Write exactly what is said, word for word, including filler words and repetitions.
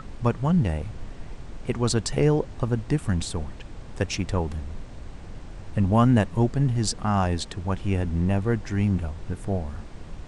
But one day, it was a tale of a different sort that she told him, and one that opened his eyes to what he had never dreamed of before.